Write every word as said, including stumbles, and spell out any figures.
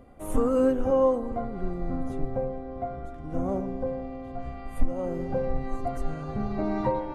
Foothold eludes you, long flood with the tide.